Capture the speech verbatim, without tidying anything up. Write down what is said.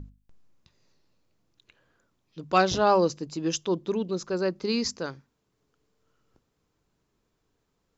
ну пожалуйста тебе что трудно сказать триста